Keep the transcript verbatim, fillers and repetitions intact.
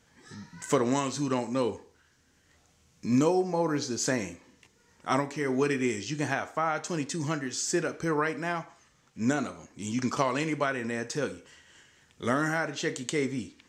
for the ones who don't know, no motor is the same. I don't care what it is. You can have five twenty-two hundreds sit up here right now. None of them. You can call anybody and they'll tell you. Learn how to check your K V.